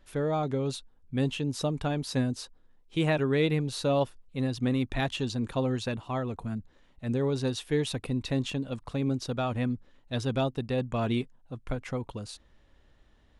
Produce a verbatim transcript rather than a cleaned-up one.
Farragos mentioned some time since he had arrayed himself in as many patches and colors as Harlequin, and there was as fierce a contention of claimants about him as about the dead body of Patroclus.